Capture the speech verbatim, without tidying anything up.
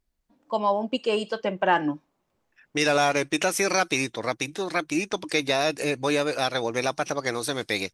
como un piqueíto temprano. Mira, la arepita así rapidito, rapidito, rapidito, porque ya eh, voy a, a revolver la pasta para que no se me pegue.